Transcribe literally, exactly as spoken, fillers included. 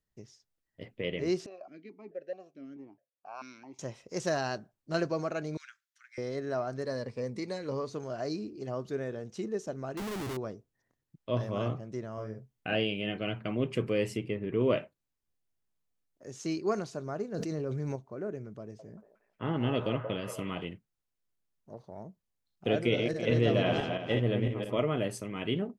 Es. Esperemos. Dice, ¿a qué país pertenece esta bandera? Ah, esa, esa no le podemos errar ninguno, porque es la bandera de Argentina, los dos somos de ahí, y las opciones eran Chile, San Marino y Uruguay. Además de Ojo, Argentina, obvio. alguien que no conozca mucho puede decir que es de Uruguay. Eh, Sí, bueno, San Marino tiene los mismos colores, me parece. ¿eh? Ah, no lo conozco la de San Marino. Ojo. A Pero ver, que a ver, a ver es de la la, es de la misma forma la de San Marino.